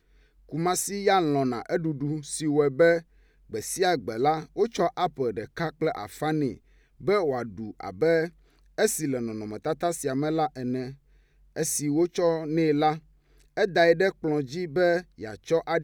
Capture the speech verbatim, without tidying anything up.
Kumasi ya lɔ̃na eɖuɖu si wɔe be gbe sia gbe la wotsɔ apel ɖeka kple afã nɛ be wòaɖu abe esi le nɔnɔmetata sia me la ene. Esi wotsɔ nɛ la, edae ɖe kplɔ̃ dzi be yeatsɔ